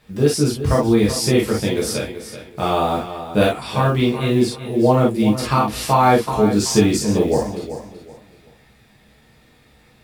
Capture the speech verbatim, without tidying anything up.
This is probably a safer thing to say. Uh, that Harbin is one of the top five coldest cities in the world.